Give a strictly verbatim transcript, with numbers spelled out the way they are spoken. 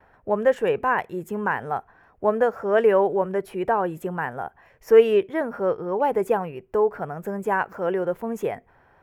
我们的水坝已经满了，我们的河流、我们的渠道已经满了，所以任何额外的降雨都可能增加河流的风险。